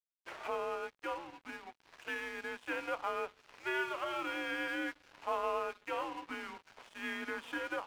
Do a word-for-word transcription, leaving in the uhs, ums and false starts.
هات قلبي وشيل شلعه من العريق، هات قلبي وشيل شلعه